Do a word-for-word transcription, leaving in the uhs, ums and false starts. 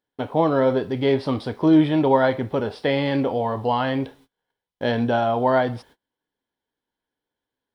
in a corner of it that gave some seclusion to where I could put a stand or a blind, and uh, where I'd